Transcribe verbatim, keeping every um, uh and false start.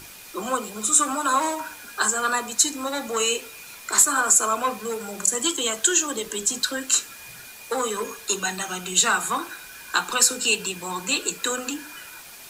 omoni mususu omona o azala na habitude moko boye asala sala mo blomo c'est-à-dire qu'il y a toujours des petits trucs oyo ebandaka déjà avant après ce qui est débordé et tondi